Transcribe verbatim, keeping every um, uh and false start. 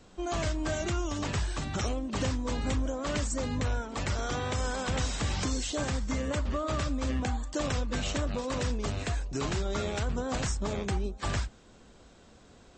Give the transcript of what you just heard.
دنیای عوض همی